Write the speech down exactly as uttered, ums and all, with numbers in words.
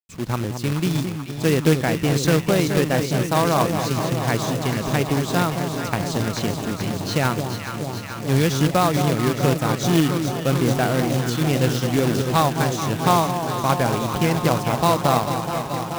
出他们的经历，这也对改变社会对待性骚扰与性侵害事件的态度上产生了显著的影响。纽约时报与纽约客杂志分别在二零一七年的十月五号和十号发表了一篇调查报道，